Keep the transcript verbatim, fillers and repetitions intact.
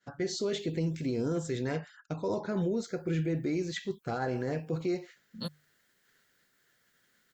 pessoas que têm crianças, né, a colocar música para os bebês escutarem, né? Porque